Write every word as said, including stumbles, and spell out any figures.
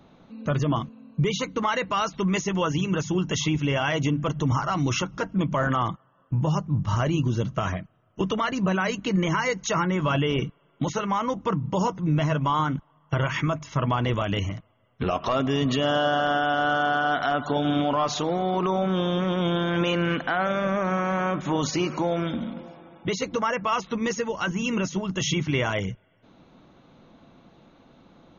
तर्जमा, बेशक तुम्हारे पास तुम में से वो अजीम रसूल तशरीफ ले आए जिन पर तुम्हारा मुशक्कत में पड़ना बहुत भारी गुजरता है। वो तुम्हारी भलाई के निहायत चाहने वाले, मुसलमानों पर बहुत मेहरबान, रहमत फरमाने वाले हैं। लक़द जाअकुम रसूलुम मिन अनफुसिकुम, बेशक तुम्हारे पास तुम में से वो अजीम रसूल तशरीफ ले आए